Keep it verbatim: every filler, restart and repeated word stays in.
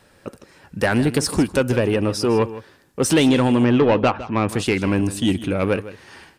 Den lyckas skjuta dvärgen och så och slänger honom i en låda. Man förseglar med en fyrklöver.